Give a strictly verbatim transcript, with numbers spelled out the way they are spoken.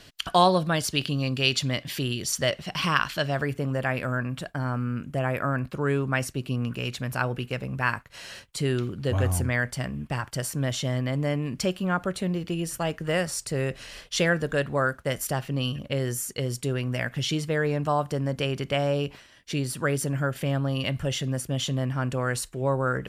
all of my speaking engagement fees, that half of everything that I earned, um, that I earned through my speaking engagements, I will be giving back to the wow. Good Samaritan Baptist Mission, and then taking opportunities like this to share the good work that Stephanie is, is doing there, because she's very involved in the day to day. She's raising her family and pushing this mission in Honduras forward